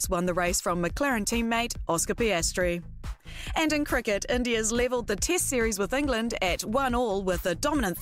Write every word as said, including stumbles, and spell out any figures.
won the race from McLaren teammate Oscar Piastri. And in cricket, India's levelled the Test series with England at one all with a dominant